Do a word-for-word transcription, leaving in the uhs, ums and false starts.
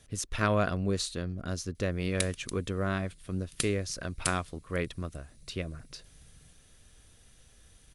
His power and wisdom as the demiurge were derived from the fierce and powerful Great Mother, Tiamat.